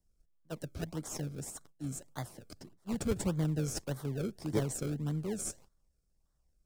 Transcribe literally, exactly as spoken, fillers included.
that the public service is effective. You talk to members of the yoke, you guys say members,